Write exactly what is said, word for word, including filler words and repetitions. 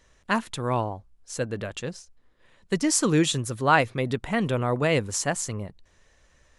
"After all," said the Duchess, "the disillusions of life may depend on our way of assessing it.